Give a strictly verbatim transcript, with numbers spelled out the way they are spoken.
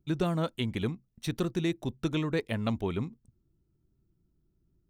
ലുതാണ് എങ്കിലും ചിത്രത്തിലെ കുത്തുകളുടെ എണ്ണം പോലും